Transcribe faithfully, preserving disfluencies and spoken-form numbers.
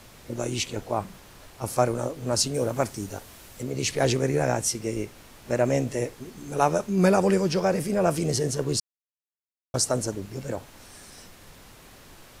da Ischia qua a fare una, una signora partita, e mi dispiace per i ragazzi che veramente me la, me la volevo giocare fino alla fine senza questo abbastanza dubbio, però